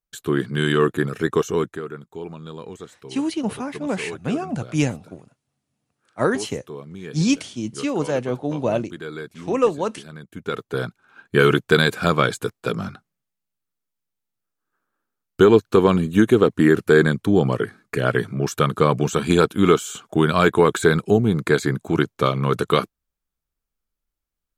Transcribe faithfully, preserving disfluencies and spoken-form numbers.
究竟发生了什么样的变故呢？而且遗体就在这公馆里，除了我体。Pelottavan jykeväpiirteinen tuomari kääri mustan kaapunsa hihat ylös kuin aikoakseen omin käsin kurittaa noita kahta.